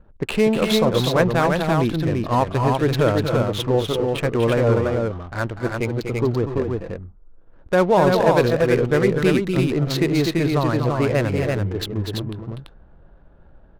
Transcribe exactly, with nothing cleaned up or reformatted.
The king of Sodom went out to meet him after his return from the slaughter of Chedorlaomer and of the kings that were with him. There was evidently a very deep and insidious design of the enemy in this movement.